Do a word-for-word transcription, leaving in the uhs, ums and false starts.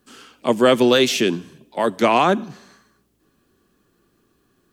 of Revelation are God,